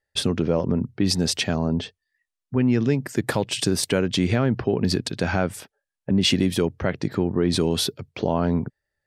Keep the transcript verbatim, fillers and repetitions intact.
personal development, business challenge. When you link the culture to the strategy, how important is it to, to have initiatives or practical resource applying